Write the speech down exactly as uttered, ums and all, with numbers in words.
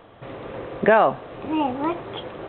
Go. Hey, look.